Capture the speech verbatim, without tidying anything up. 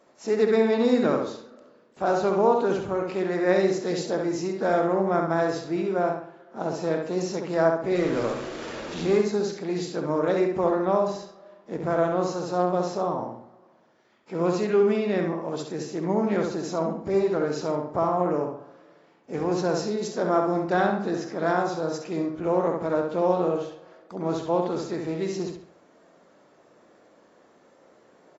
Sede bem-vindos. Faço votos porque levéis desta visita a Roma mais viva a certeza que apelo. Jesus Cristo morreu por nós e para nossa salvação. Que vos iluminem os testemunhos de São Pedro e São Paulo e vos assistam abundantes graças que imploro para todos como os votos de felices